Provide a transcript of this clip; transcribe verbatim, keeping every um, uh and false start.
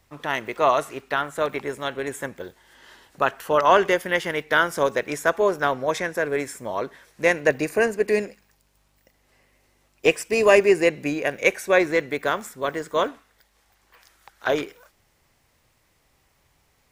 time, because it turns out it is not very simple. But for all definition, it turns out that if suppose now motions are very small, then the difference between x b, y b, z b and x y z becomes what is called I